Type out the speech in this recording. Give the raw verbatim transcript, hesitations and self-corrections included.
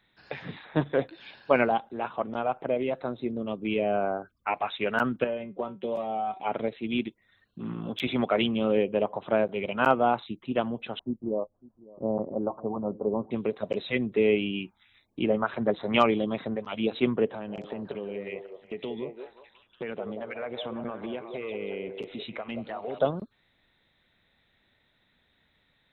Bueno, la, las jornadas previas están siendo unos días apasionantes en cuanto a, a recibir muchísimo cariño de, de los cofrades de Granada, asistir a muchos sitios eh, en los que bueno el pregón siempre está presente y, y la imagen del Señor y la imagen de María siempre están en el centro de, de todo, pero también es verdad que son unos días que, que físicamente agotan.